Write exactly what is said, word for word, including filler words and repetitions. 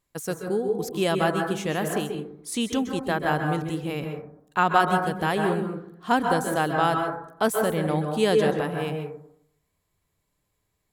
اسد کو اس کی آبادی کی شرح سے سیٹوں کی تعداد ملتی ہے آبادی کا تعین ہر دس سال بعد ازسر نو کیا جاتا ہے۔